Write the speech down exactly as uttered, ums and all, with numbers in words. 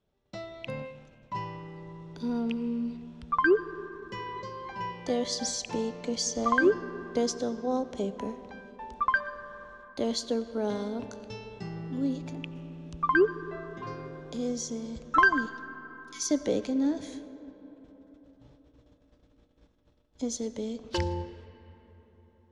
Um, there's the speaker set, there's the wallpaper, there's the rug. We can... Is it... Wait, is it big enough? Is it big?